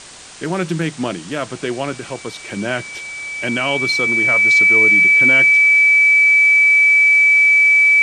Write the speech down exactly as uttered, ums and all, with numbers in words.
They wanted to make money, yeah, but they wanted to help us connect. And now all of a sudden we have this ability to connect